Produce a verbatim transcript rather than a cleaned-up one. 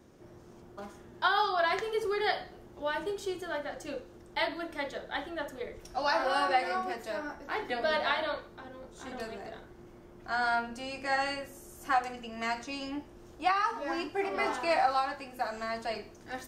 Oh, and I think it's weird that, well, I think she eats it like that too. Egg with ketchup. I think that's weird. Oh, I, I love egg and ketchup. Not, I don't. But I don't, I don't, she I don't like that. Um, do you guys have anything matching? Yeah, yeah we pretty much get a lot of things that match. Like